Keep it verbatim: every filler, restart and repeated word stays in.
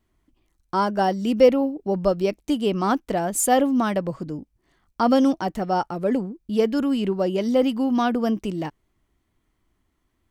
ಆಗ ಲಿಬೆರೊ ಒಬ್ಬ ವ್ಯಕ್ತಿಗೆ ಮಾತ್ರ ಸರ್ವ್ ಮಾಡಬಹುದು, ಅವನು ಅಥವಾ ಅವಳು ಎದುರು ಇರುವ ಎಲ್ಲರಿಗೂ ಮಾಡುವಂತಿಲ್ಲ.